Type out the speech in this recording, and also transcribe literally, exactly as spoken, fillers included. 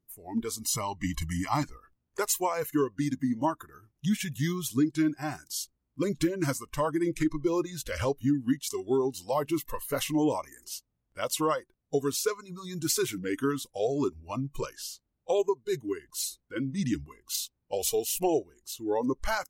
platform doesn't sell B two B either. That's why if you're a B two B marketer, you should use LinkedIn ads. LinkedIn has the targeting capabilities to help you reach the world's largest professional audience. That's right. Over seventy million decision makers all in one place. All the big wigs, then medium wigs. Also small wigs who are on the path